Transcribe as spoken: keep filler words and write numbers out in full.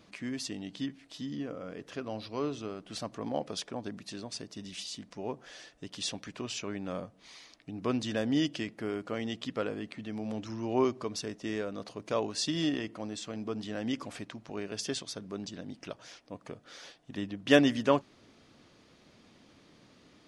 que c'est une équipe qui euh, est très dangereuse, euh, tout simplement parce qu'en début de saison, ça a été difficile pour eux et qu'ils sont plutôt sur une, euh, une bonne dynamique et que quand une équipe elle a vécu des moments douloureux, comme ça a été euh, notre cas aussi, et qu'on est sur une bonne dynamique, on fait tout pour y rester sur cette bonne dynamique-là. Donc, euh, il est bien évident